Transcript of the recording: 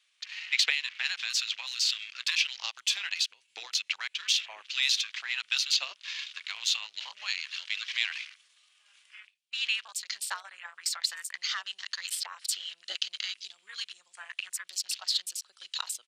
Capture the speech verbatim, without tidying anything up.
Expanded benefits as well as some additional opportunities. Both boards of directors are pleased to create a business hub that goes a long way in helping the community. Being able to consolidate our resources and having that great staff team that can, you know, really be able to answer business questions as quickly possible